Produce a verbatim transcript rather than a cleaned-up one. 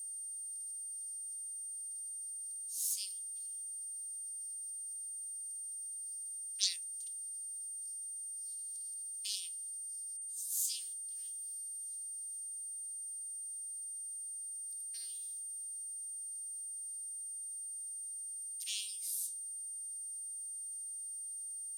três,